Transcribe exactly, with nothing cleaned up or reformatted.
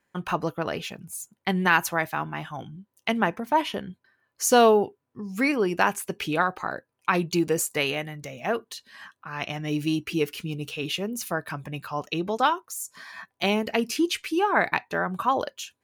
public relations. And that's where I found my home and my profession. So really, that's the P R part. I do this day in and day out. I am a V P of communications for a company called AbleDocs, and I teach P R at Durham College.